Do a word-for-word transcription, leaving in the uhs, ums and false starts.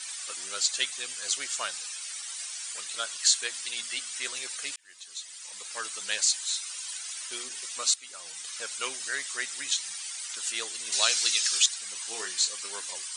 but we must take them as we find them. One cannot expect any deep feeling of patriotism on the part of the masses, who, it must be owned, have no very great reason to feel any lively interest in the glories of the Republic.